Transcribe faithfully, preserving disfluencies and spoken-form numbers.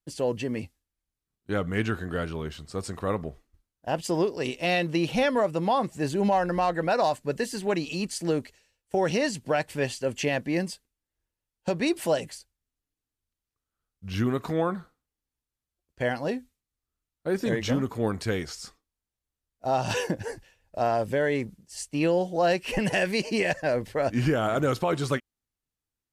Mister Old Jimmy. Yeah, major congratulations. That's incredible. Absolutely. And the hammer of the month is Umar Nurmagomedov, but this is what he eats, Luke, for his breakfast of champions. Habib flakes. Junicorn? Apparently. How do you think Junicorn tastes? Uh, uh, very steel-like and heavy. Yeah, yeah, I know. It's probably just like